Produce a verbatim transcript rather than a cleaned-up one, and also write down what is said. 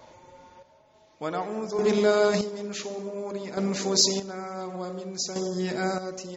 ونعوذ بالله من شرور أنفسنا ومن سيئات